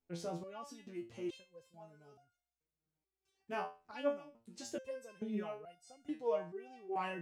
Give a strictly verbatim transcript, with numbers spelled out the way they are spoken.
ourselves, but we also need to be patient with one another. Now, I don't know. It just depends on who you are, right? Some people are really wired